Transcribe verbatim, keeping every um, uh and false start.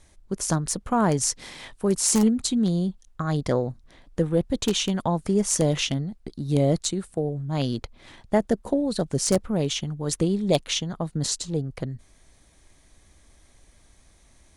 with some surprise, for it seemed to me idle, the repetition of the assertion heretofore made, that the cause of the separation was the election of Mister Lincoln.